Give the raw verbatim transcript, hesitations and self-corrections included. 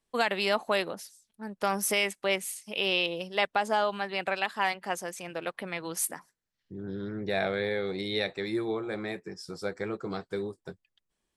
jugar videojuegos. Entonces, pues eh, la he pasado más bien relajada en casa haciendo lo que me gusta. Mm, ya veo. ¿Y a qué videojuego le metes? O sea, ¿qué es lo que más te gusta?